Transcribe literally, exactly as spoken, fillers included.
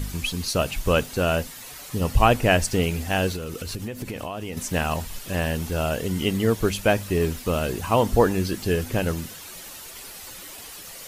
and such, but uh, you know, podcasting has a, a significant audience now. And uh, in, in your perspective, uh, how important is it to kind of